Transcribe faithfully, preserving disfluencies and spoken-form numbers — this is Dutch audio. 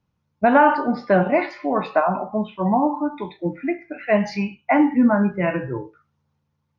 We laten ons ten recht voorstaan op ons vermogen tot conflictpreventie en humanitaire hulp.